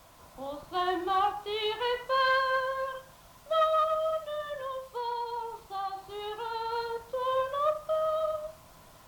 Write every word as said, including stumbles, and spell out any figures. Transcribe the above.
On serait martyr et peur, non, ne nous force à sur retourne pas.